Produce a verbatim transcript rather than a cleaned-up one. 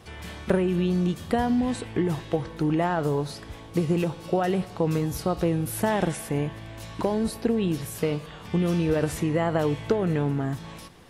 Reivindicamos los postulados desde los cuales comenzó a pensarse, construirse una universidad autónoma